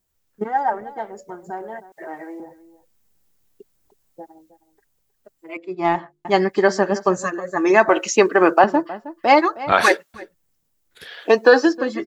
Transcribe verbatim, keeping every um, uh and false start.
Yo era la única responsable de la vida. Que ya, ya no quiero ser responsable de esa amiga porque siempre me pasa, pero bueno, entonces pues yo,